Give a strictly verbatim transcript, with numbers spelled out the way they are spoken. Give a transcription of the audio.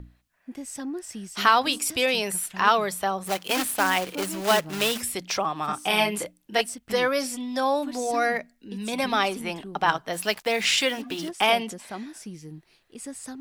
The summer season. How we experience ourselves, like inside, is what makes it trauma. And like there is no more minimizing about this. Like there shouldn't be. And the summer season is a summer